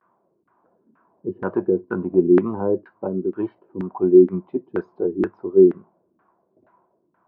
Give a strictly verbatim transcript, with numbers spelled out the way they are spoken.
Ich hatte gestern die Gelegenheit, beim Bericht vom Kollegen Chichester hier zu reden.